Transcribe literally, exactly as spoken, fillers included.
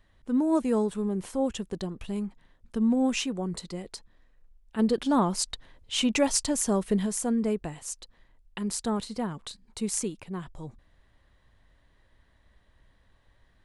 The more the old woman thought of the dumpling, the more she wanted it, and at last she dressed herself in her Sunday best and started out to seek an apple.